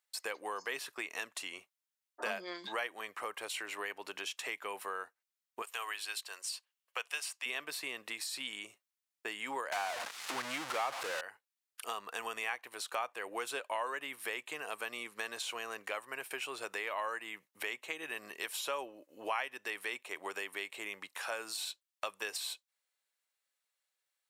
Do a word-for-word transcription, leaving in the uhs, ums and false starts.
that were basically empty that mm-hmm. right-wing protesters were able to just take over with no resistance. But this, the embassy in D C that you were at, when you got there, um, and when the activists got there, was it already vacant of any Venezuelan government officials? Had they already vacated? And if so, why did they vacate? Were they vacating because of this